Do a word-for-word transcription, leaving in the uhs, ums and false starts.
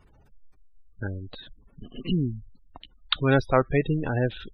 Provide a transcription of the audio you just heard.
And when I start painting, I have